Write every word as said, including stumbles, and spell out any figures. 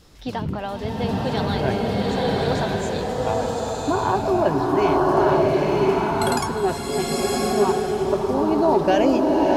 好きだから全然苦じゃないですね。それも良さだし。まああとはですね、まあどうしますかね。まあこういうのをガレージ